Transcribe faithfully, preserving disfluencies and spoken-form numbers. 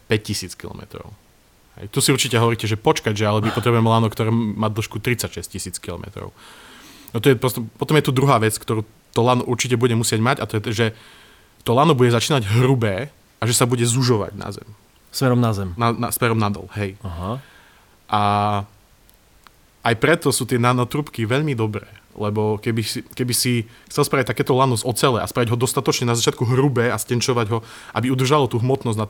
päťtisíc kilometrov. Tu si určite hovoríte, že počkať, že ale my potrebujeme lano, ktoré má dĺžku tridsaťšesť tisíc kilometrov. No to je prosto, potom je tu druhá vec, ktorú to lano určite bude musieť mať, a to je, že to lano bude začínať hrubé a že sa bude zužovať na zem. Smerom na zem. Na, na, smerom nadol, hej. Aha. A aj preto sú tie nanotrúbky veľmi dobré, lebo keby si, keby si chcel spraviť takéto lano z ocele a spraviť ho dostatočne na začiatku hrubé a stenčovať ho, aby udržalo tú hmotnosť na